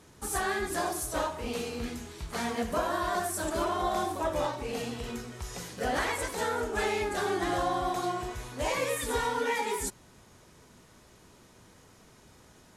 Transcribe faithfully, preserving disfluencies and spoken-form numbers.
Signs of stopping, and the birds are gone for walking. The lights have turned red on low. Let it snow, let it snow.